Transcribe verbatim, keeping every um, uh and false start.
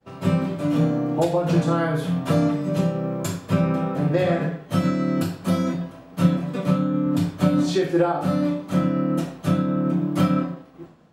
a whole bunch of times, and then shift it up.